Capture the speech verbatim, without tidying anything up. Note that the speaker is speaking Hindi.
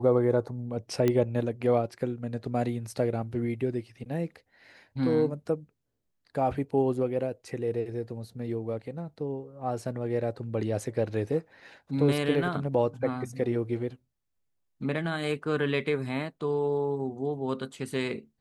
योगा वगैरह तुम अच्छा ही करने लग गए हो आजकल। मैंने तुम्हारी इंस्टाग्राम पे वीडियो देखी थी ना एक, तो हम्म। मतलब काफी पोज वगैरह अच्छे ले रहे थे तुम उसमें योगा के ना, तो आसन वगैरह तुम बढ़िया से कर रहे थे। तो इसके मेरे लिए ना, तुमने बहुत हाँ, प्रैक्टिस करी होगी फिर। मेरे ना एक रिलेटिव हैं, तो वो बहुत अच्छे से